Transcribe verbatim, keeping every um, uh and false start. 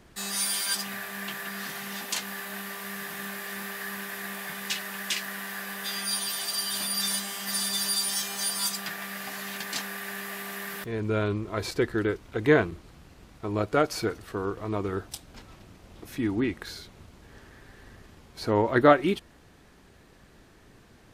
And then I stickered it again and let that sit for another few weeks. So I got each